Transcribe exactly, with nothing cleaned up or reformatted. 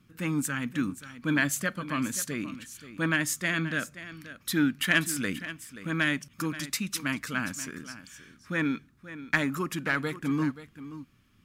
things I do, when I step up on the stage, when I stand up to translate, when I go to teach my classes, when I go to direct a movie,